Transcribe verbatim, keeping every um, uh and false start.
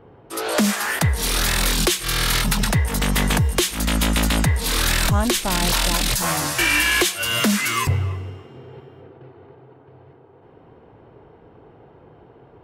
Pond five dot com